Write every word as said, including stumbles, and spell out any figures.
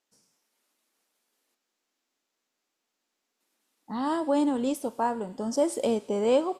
Ah, bueno, listo, Pablo. Entonces eh, te dejo